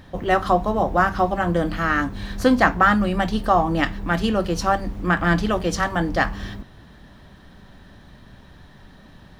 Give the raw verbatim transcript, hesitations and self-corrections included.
แล้วเขาก็บอกว่าเขากำลังเดินทางซึ่งจากบ้านนุ้ยมาที่กองเนี่ยมาที่โลเคชั่นมามาที่โลเคชั่นมันจะ